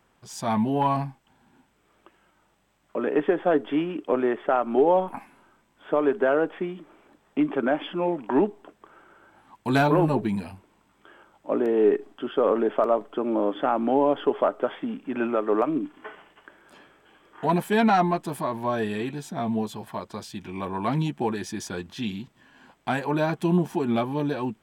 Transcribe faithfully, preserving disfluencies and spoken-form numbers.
Samoa. O le S S I G o le Samoa Solidarity International Group. O le alona winga. O le tusa o le whalautonga Samoa so whaatasi i le lalolangi. O ana whea na amata whaavai e le Samoa so whaatasi i le lalolangi po le S S I G, ai o le atonu fo i lava le au